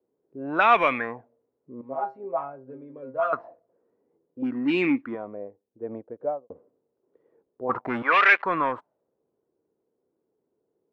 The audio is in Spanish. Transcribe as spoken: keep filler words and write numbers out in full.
Lávame más y más de mi maldad y límpiame de mi pecado, porque yo reconozco